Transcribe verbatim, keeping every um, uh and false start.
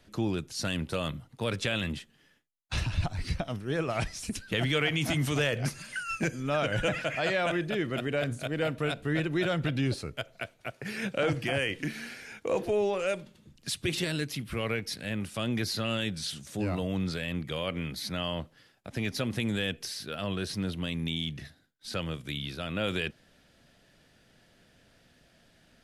cool at the same time. Quite a challenge. I've realised. Have you got anything for that? No. Oh, yeah, we do, but we don't. We don't. We don't produce it. Okay. Well, Paul, uh, specialty products and fungicides for yeah. lawns and gardens. Now, I think it's something that our listeners may need. Some of these. I know that